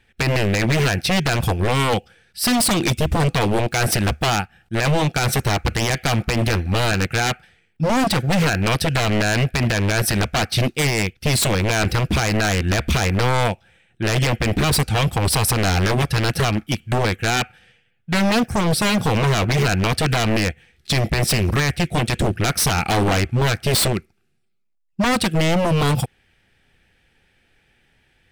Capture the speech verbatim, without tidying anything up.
เป็นหนึ่งในวิหารชื่อดังของโลกซึ่งทรงอิทธิพลต่อวงการศิลปะและวงการสถาปัตยกรรมเป็นอย่างมากนะครับเนื่องจากวิหารนอร์ทเดมนั้นเป็นดั่งงานศิลปะชิ้นเอกที่สวยงามทั้งภายในและภายนอกและยังเป็นภาพสะท้อนของศาสนาและวัฒนธรรมอีกด้วยครับดังนั้นโครงสร้างของมหาวิหารนอร์ทเดมเนี่ยจึงเป็นสิ่งแรกที่ควรจะถูกรักษาเอาไว้มากที่สุดนอกจากนี้มุมมองของ